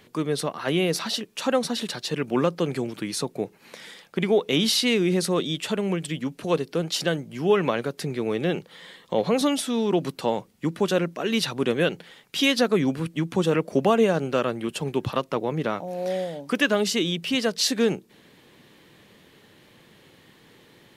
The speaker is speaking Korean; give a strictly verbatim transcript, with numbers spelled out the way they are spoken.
그러면서 아예 사실 촬영 사실 자체를 몰랐던 경우도 있었고, 그리고 A씨에 의해서 이 촬영물들이 유포가 됐던 지난 유월 말 같은 경우에는 어, 황 선수로부터 유포자를 빨리 잡으려면 피해자가 유포, 유포자를 고발해야 한다라는 요청도 받았다고 합니다. 오. 그때 당시에 이 피해자 측은